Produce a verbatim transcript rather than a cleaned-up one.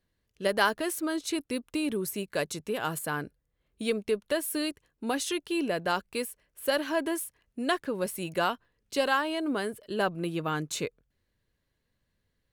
لداخس منٛز چھِ تبتی روسی کچہِ تہِ آسان، یِم تبتس سۭتۍ مشرقی لداخ کِس سرحدس نکھٕ وصیح گاہ چرایَن منٛز لبنہٕ یِوان چھِ۔